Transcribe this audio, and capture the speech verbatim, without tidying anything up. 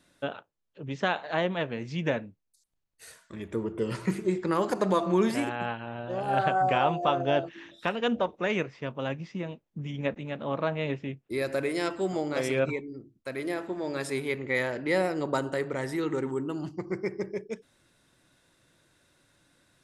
Bisa I M F ya, Zidane. Itu betul. Kenapa ketebak mulu sih? Nah, ya. Gampang kan. Karena kan top player, siapa lagi sih yang diingat-ingat orang ya sih? Iya, tadinya aku mau ngasihin, player. tadinya aku mau ngasihin kayak dia ngebantai Brazil dua ribu enam.